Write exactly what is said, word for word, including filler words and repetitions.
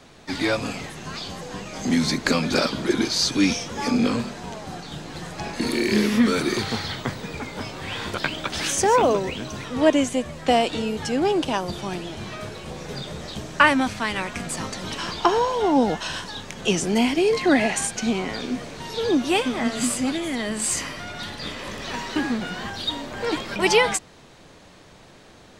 Together, music comes out really sweet, you know? Yeah, buddy. So, what is it that you do in California? I'm a fine art consultant. Oh, isn't that interesting? Yes, it is. Would you